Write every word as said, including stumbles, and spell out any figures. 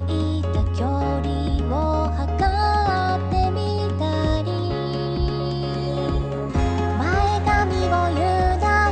いた距離を測ってみたり、前髪を揺ら